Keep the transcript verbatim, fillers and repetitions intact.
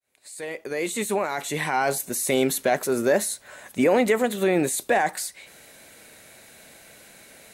Say, the H D C one actually has the same specs as this. The only difference between the specs